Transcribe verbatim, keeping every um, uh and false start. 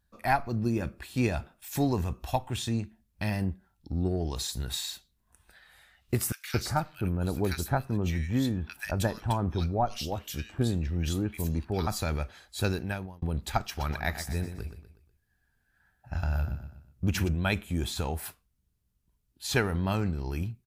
outwardly appear full of hypocrisy and lawlessness. It's the custom, and it was the custom of the Jews of that time to whitewash the tombs in Jerusalem before Passover so that no one would touch one accidentally, uh, which would make yourself ceremonially